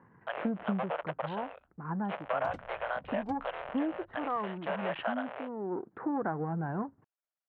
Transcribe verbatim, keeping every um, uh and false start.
그 빈도수가 많아지고 그리고 변수처럼 하는 변수 투라고 하나요?